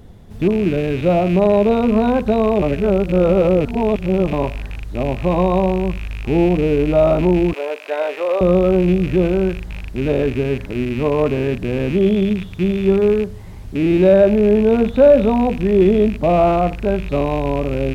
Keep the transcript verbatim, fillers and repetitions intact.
Tous les amants de vingt ans, l'âge de trente-neuf enfants, pour de l'amour est un joli jeu, les écrivains des délicieux. Il aime une saison, puis il part sans raison.